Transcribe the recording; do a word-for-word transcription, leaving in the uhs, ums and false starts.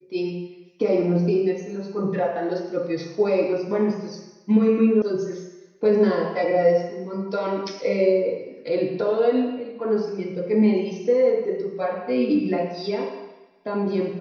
que hay unos gamers que los contratan los propios juegos. Bueno, esto es muy, muy nuevo. Entonces, pues nada, te agradezco un montón eh, el, todo el, el conocimiento que me diste de, de tu parte y la guía también